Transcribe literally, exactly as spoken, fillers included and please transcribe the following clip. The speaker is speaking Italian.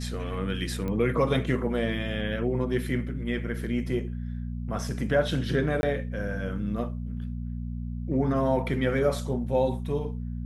Bellissimo, bellissimo. Lo ricordo anch'io come uno dei film miei preferiti, ma se ti piace il genere, eh, no- uno che mi aveva sconvolto